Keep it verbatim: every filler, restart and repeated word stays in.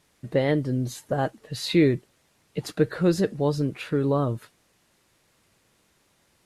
abandons that pursuit, it's because it wasn't true love.